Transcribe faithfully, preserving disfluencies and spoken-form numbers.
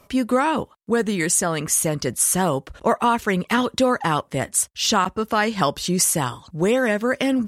you grow. Whether you're selling scented soap or offering outdoor outfits, Shopify helps you sell. Wherever and